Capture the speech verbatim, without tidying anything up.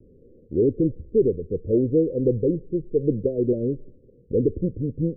will consider the proposal on the basis of the guidelines when the P P P